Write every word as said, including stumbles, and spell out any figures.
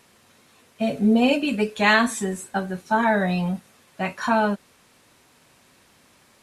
It may be the gases of the firing that caused